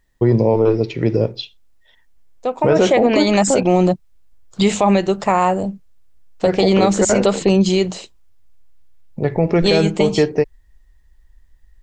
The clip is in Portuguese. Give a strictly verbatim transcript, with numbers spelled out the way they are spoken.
inúmeras atividades. Então, como Mas eu é chego nele na complicado, segunda, de forma educada, para é que ele não se sinta complicado, ofendido? é E aí complicado tem porque que. tem